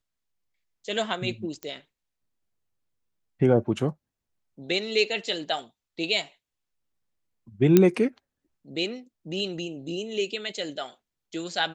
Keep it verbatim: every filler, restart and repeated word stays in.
चलो हम एक पूछते हैं। ठीक है पूछो। बिन लेकर चलता हूँ, ठीक है। बिन लेके बिन बीन बीन बीन लेके मैं चलता हूँ, जो साहब